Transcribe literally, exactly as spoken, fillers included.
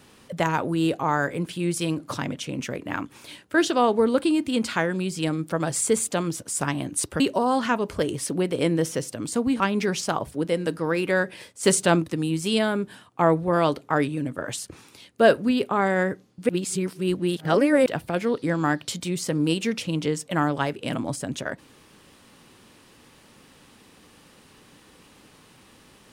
that we are infusing climate change right now. First of all, we're looking at the entire museum from a systems science. We all have a place within the system. So we find yourself within the greater system, the museum, our world, our universe. But we are we we we a federal earmark to do some major changes in our live animal center.